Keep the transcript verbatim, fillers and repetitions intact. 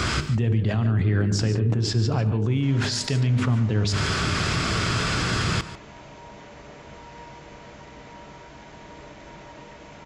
Debbie Downer here and say that this is, I believe, stemming from their...